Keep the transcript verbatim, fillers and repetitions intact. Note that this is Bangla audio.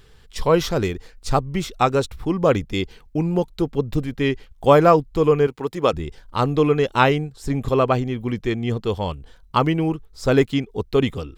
ছয় সালের ছাব্বিশ আগস্ট ফুলবাড়ীতে উন্মুক্ত পদ্ধতিতে কয়লা উত্তোলনের প্রতিবাদে আন্দোলনে আইন শৃঙ্খলা বাহিনীর গুলিতে নিহত হন আমিনুর, সালেকিন ও তরিকুল